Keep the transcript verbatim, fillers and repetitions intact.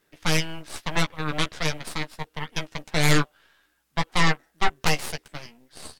things to make your nutrient sensor infantile, but they're, they're basic things.